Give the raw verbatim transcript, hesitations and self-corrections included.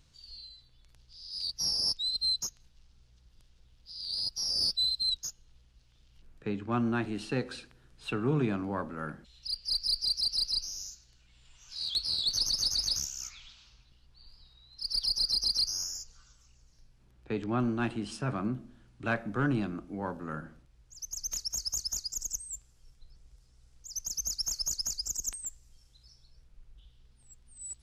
Page one ninety-six, Cerulean Warbler. Page one ninety-seven, Blackburnian Warbler.